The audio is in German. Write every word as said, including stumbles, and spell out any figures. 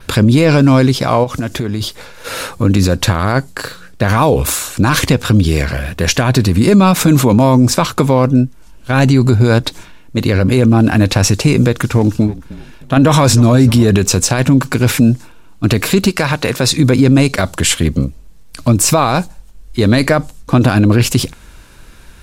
Premiere neulich auch natürlich. Und dieser Tag darauf, nach der Premiere, der startete wie immer, fünf Uhr morgens wach geworden, Radio gehört, mit ihrem Ehemann eine Tasse Tee im Bett getrunken, dann doch aus Neugierde zur Zeitung gegriffen und der Kritiker hatte etwas über ihr Make-up geschrieben. Und zwar, ihr Make-up konnte einem richtig